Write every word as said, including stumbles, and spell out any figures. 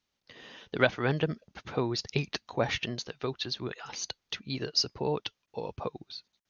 The referendum proposed eight questions that voters were asked to either support or oppose.